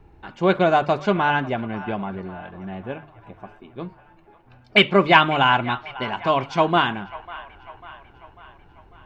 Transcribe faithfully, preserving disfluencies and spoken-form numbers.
Ah, cioè quella da torcia umana, andiamo nel bioma del, del Nether, che fa figo. E proviamo l'arma della torcia umana.